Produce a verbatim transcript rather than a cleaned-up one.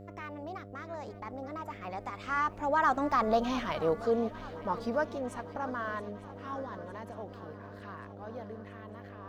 อาการมันไม่หนักมากเลยอีกแป๊บนึงก็น่าจะหายแล้วแต่ถ้าเพราะว่าเราต้องการเร่งให้หายเร็วขึ้นหมอคิดว่ากินสักประมาณห้าวันก็น่าจะโอเคค่ะก็อย่าลืมทานนะคะ